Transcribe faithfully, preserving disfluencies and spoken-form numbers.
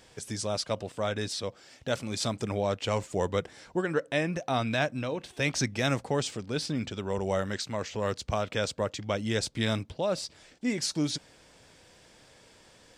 these last couple Fridays, so definitely something to watch out for. But we're going to end on that note. Thanks again, of course, for listening to the RotoWire Mixed Martial Arts Podcast, brought to you by E S P N Plus, the exclusive